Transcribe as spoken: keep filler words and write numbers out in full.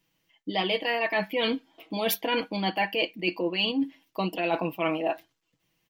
La letra de la canción muestran un ataque de Cobain contra la conformidad.